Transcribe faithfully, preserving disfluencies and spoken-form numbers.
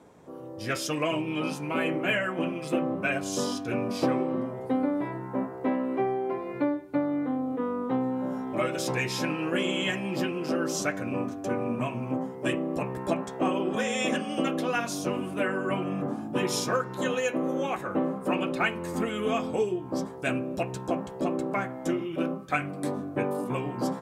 just so long as my mare wins the best in show. Now the stationary engines are second to none. They put-put away in a class of their own. They circulate water from a tank through a hose, then put-put-put back to the tank it flows.